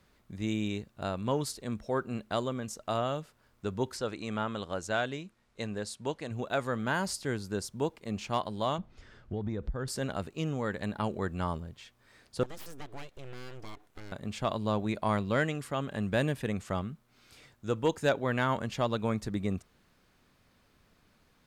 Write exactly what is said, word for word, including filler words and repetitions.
the uh, most important elements of the books of Imam al-Ghazali in this book, and whoever masters this book, inshallah, will be a person of inward and outward knowledge. So this is the great Imam that, uh, inshallah, we are learning from and benefiting from. The book that we're now, inshallah, going to begin